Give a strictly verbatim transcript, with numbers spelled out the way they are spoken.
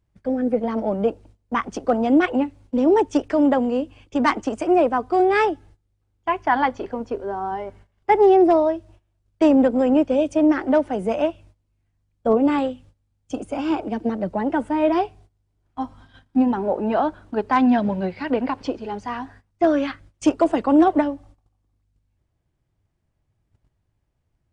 công ăn việc làm ổn định. Bạn chị còn nhấn mạnh nhá, nếu mà chị không đồng ý thì bạn chị sẽ nhảy vào cưa ngay. Chắc chắn là chị không chịu rồi. Tất nhiên rồi, tìm được người như thế trên mạng đâu phải dễ. Tối nay chị sẽ hẹn gặp mặt ở quán cà phê đấy. Ồ, nhưng mà ngộ nhỡ người ta nhờ một người khác đến gặp chị thì làm sao? Trời ạ, à, chị không phải con ngốc đâu.